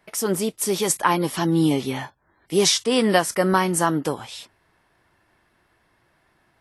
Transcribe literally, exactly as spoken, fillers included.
sechsundsiebzig ist eine Familie. Wir stehen das gemeinsam durch.